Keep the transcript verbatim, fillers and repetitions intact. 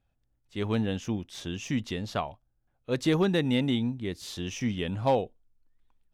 结婚人数持续减少，而结婚的年龄也持续延后。